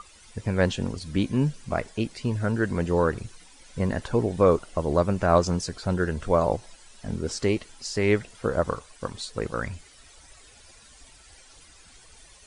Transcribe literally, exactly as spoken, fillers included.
The convention was beaten by eighteen hundred majority in a total vote of eleven thousand six hundred twelve, and the state saved forever from slavery.